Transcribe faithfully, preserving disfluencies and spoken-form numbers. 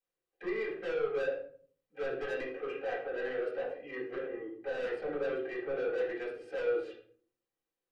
Do you feel that there's been any pushback on any of the stuff that you've written by some of those people that maybe just says